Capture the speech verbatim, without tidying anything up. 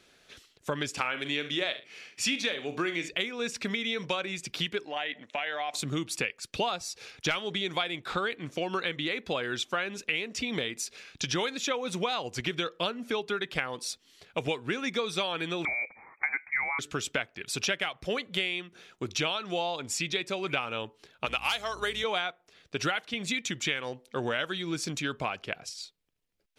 from his time in the N B A. C J will bring his A-list comedian buddies to keep it light and fire off some hoops takes. Plus, John will be inviting current and former N B A players, friends, and teammates to join the show as well to give their unfiltered accounts of what really goes on in the league perspective. So check out Point Game with John Wall and C J Toledano on the iHeartRadio app, the DraftKings YouTube channel, or wherever you listen to your podcasts.